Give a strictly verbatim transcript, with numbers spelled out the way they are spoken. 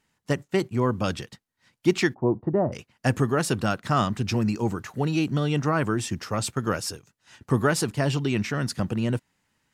that fit your budget. Get your quote today at Progressive dot com to join the over twenty-eight million drivers who trust Progressive. Progressive Casualty Insurance Company and